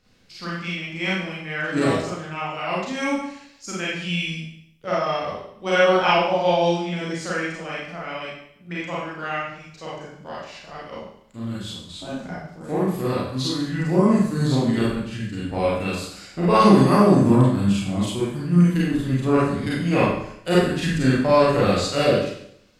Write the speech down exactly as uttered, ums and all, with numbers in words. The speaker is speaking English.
drinking and gambling there, yeah. all of a sudden they're not allowed to. So then he, uh, whatever alcohol, you know, they started to like kind of like make underground. He took and brought Chicago. That makes sense. Fun fact. So you're learning things on the Epic Cheat Day podcast. And by the way, not only learn things from us, but communicate with me directly. Hit me up. Epic Cheat Day podcast at